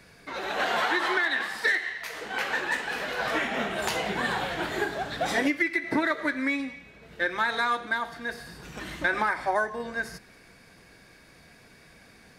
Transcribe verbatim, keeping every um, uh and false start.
This man is sick! And if he could put up with me and my loudmouthness and my horribleness,